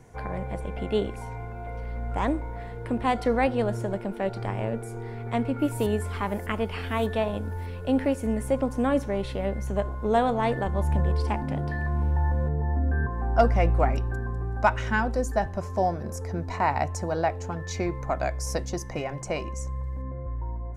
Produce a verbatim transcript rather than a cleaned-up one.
current as A P Ds. Then, compared to regular silicon photodiodes, M P P Cs have an added high gain, increasing the signal-to-noise ratio so that lower light levels can be detected. Okay, great. But how does their performance compare to electron tube products such as P M Ts?